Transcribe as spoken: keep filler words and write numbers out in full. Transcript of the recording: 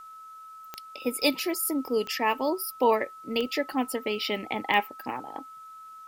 His interests include travel, sport, nature conservation and Africana.